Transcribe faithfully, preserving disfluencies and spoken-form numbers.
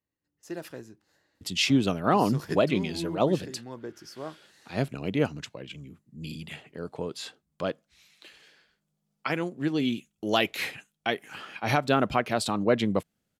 C'est la fraise. To choose on their own, wedging is irrelevant. I have no idea how much wedging you need, air quotes, but I don't really like, I, I have done a podcast on wedging before.